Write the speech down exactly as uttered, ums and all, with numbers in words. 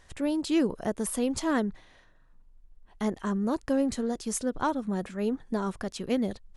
dreamed you at the same time. And I'm not going to let you slip out of my dream now I've got you in it.